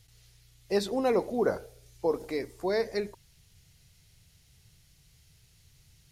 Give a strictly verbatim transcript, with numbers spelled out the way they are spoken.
Es una locura, porque fue el